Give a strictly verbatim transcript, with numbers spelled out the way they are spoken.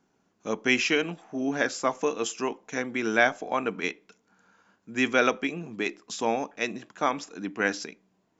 A patient who has suffered a stroke can be left on the bed, developing bed sore and it becomes depressing